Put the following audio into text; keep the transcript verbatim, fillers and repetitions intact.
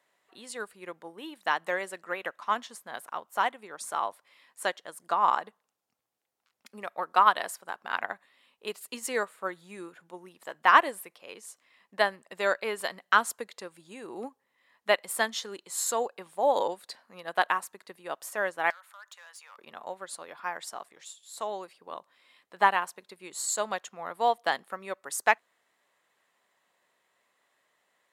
easier for you to believe that there is a greater consciousness outside of yourself, such as God, you know, or goddess for that matter. It's easier for you to believe that that is the case than there is an aspect of you that essentially is so evolved, you know, that aspect of you upstairs that I refer to as your, you know, oversoul, your higher self, your soul, if you will, that that aspect of you is so much more evolved than from your perspective.